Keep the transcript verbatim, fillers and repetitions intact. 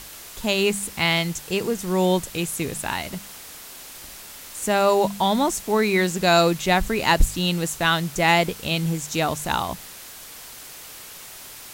case, and it was ruled a suicide. So almost four years ago, Jeffrey Epstein was found dead in his jail cell.